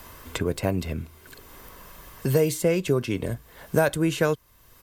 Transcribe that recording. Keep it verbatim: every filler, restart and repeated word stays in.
to attend him. They say, Georgina, that we shall